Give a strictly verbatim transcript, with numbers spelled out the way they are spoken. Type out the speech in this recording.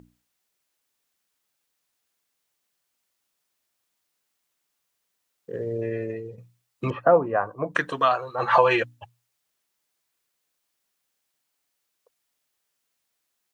آآ مش أوي يعني، ممكن تبقى عن عن هويّة.